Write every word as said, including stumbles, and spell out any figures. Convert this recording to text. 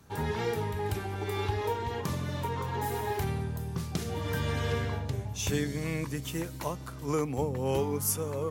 Şimdiki aklım olsa